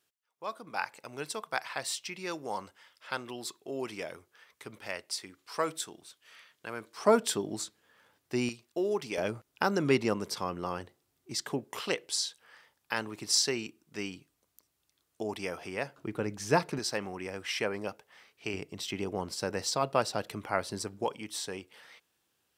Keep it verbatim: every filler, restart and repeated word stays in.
Welcome back. I'm going to talk about how Studio One handles audio compared to Pro Tools. Now in Pro Tools, the audio and the MIDI on the timeline is called clips, and we can see the audio here. We've got exactly the same audio showing up here in Studio One, so they're side-by-side comparisons of what you'd see